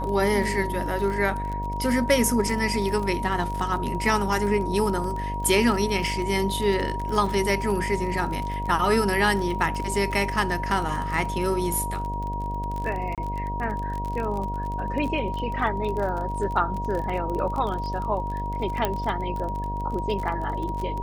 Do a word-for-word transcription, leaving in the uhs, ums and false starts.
我也是觉得就是就是倍速真的是一个伟大的发明，这样的话就是你又能节省一点时间去浪费在这种事情上面，然后又能让你把这些该看的看完，还挺有意思的。对，那就呃推荐你去看那个纸房子，还有有空的时候可以看一下那个苦尽甘来一见。